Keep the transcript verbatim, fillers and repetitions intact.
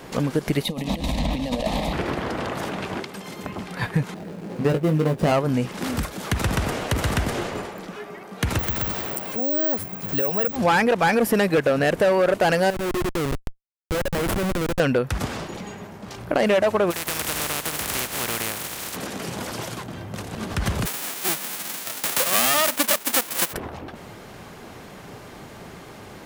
നമുക്ക് തിരിച്ചോടിയിട്ട് പിന്നെ വരാം. വെറുതെ എന്തിനാ ചാവുന്നേ? ഓ ലോകം വരുമ്പോൾ ഭയങ്കര ഭയങ്കര സിനൊക്കെ കേട്ടോ. നേരത്തെ ഓരോ തനങ്ങാൻ വരുന്നുണ്ടോ എടാ, അതിൻ്റെ ഇടയിൽ കൂടെ വിളിക്കാൻ